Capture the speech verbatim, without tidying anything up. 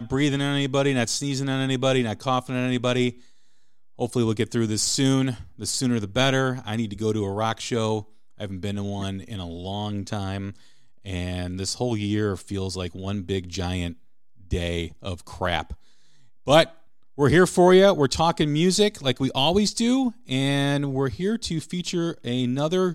breathing on anybody, not sneezing on anybody, not coughing on anybody. Hopefully we'll get through this soon. The sooner the better. I need to go to a rock show. I haven't been to one in a long time. And this whole year feels like one big giant day of crap. But we're here for you. We're talking music like we always do. And we're here to feature another